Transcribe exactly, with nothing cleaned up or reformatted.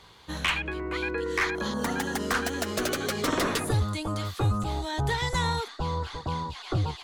Something different from what I know.